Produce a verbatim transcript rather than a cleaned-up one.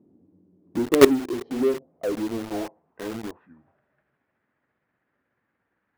Before this incident, I didn't know any of you.